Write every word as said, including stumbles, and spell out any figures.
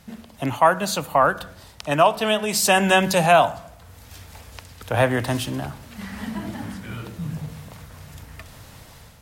and hardness of heart and ultimately send them to hell. Do I have your attention now?